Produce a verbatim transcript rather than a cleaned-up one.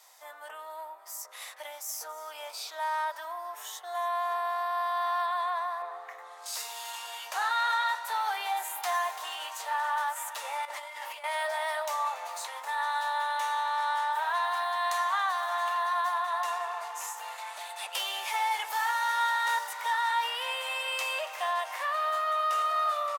Mróz rysuje śladów szlak. Zima to jest taki czas, kiedy wiele łączy nas. I herbatka, i kakao,